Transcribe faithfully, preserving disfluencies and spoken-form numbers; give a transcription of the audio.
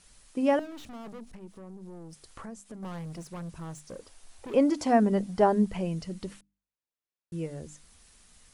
The yellowish marbled paper on the walls depressed the mind as one passed it. The indeterminate, dun paint had defied years.